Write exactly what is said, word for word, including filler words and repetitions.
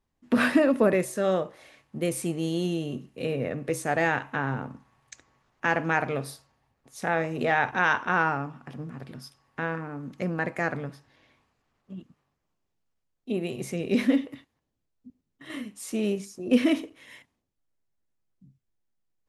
Por eso decidí eh, empezar a, a armarlos, ¿sabes? Y a, a- a armarlos, a enmarcarlos. Y, y di- sí, sí, sí.